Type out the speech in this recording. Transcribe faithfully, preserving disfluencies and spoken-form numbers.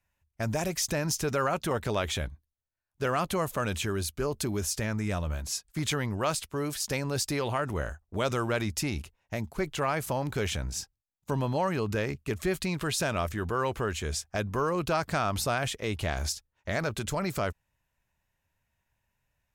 And that extends to their outdoor collection. Their outdoor furniture is built to withstand the elements, featuring rust-proof stainless steel hardware, weather-ready teak, and quick-dry foam cushions. For Memorial Day, get fifteen percent off your Burrow purchase at burrow dot com slash acast and up to twenty-five percent